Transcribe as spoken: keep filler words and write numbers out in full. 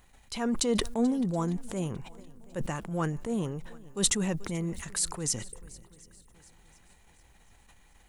tempted only one thing, but that one thing was to have been exquisite.